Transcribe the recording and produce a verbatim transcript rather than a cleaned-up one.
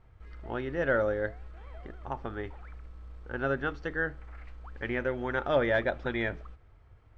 Well, you did earlier. Get off of me. Another jump sticker? Any other worn out? Oh yeah, I got plenty of